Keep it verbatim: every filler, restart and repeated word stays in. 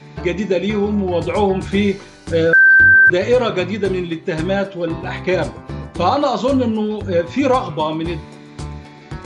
جديدة ليهم ووضعهم في دائرة جديدة من الاتهامات والأحكام. فأنا أظن أنه في رغبة من